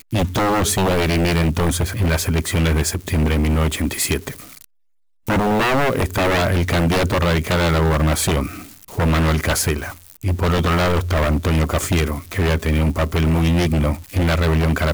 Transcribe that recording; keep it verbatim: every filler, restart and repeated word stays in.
y todo se iba a dirimir entonces en las elecciones de septiembre de mil novecientos ochenta y siete. Por un lado estaba el candidato radical a la gobernación, Juan Manuel Casella, y por otro lado estaba Antonio Cafiero, que había tenido un papel muy digno en la rebelión carapachense.